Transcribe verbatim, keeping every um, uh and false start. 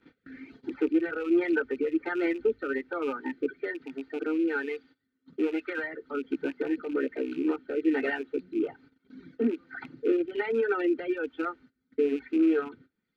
seguir reuniendo periódicamente y sobre todo las urgencias de estas reuniones tiene que ver con situaciones como la que vivimos hoy de una gran sequía. En el año noventa y ocho se definió